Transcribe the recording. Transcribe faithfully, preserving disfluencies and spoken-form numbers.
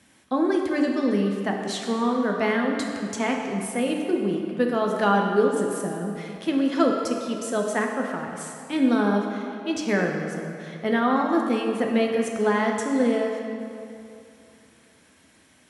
Only through the belief that the strong are bound to protect and save the weak because God wills it so can we hope to keep self-sacrifice and love and terrorism and all the things that make us glad to live